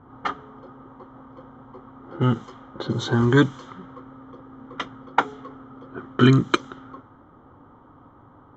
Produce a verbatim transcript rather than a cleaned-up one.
Hmm, doesn't sound good. Blink.